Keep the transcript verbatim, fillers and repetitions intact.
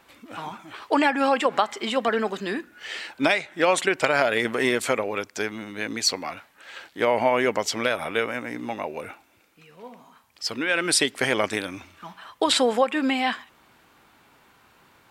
Ja. Och när du har jobbat, jobbar du något nu? Nej, jag slutade här i, i förra året i midsommar. Jag har jobbat som lärare i många år. Ja. Så nu är det musik för hela tiden. Ja. Och så var du med